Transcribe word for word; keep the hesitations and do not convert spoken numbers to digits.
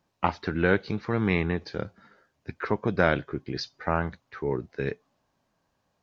After lurking for a minute, the crocodile quickly sprang toward the